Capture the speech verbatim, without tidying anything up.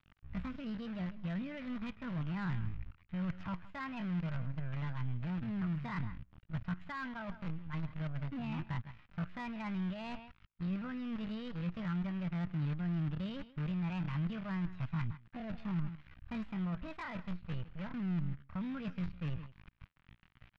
사실 이게 연, 연유를 좀 살펴보면 결국 적산의 문제로 모두 올라가는데 음. 적산, 뭐 적산과 혹시 많이 들어보셨죠? 네. 그러니까 적산이라는 게 일본인들이 일제강점기에 살았던 일본인들이 우리나라에 남기고 한 재산. 그렇죠. 사실상 뭐 회사가 있을 수도 있고요. 음. 건물이 있을 수도 있고.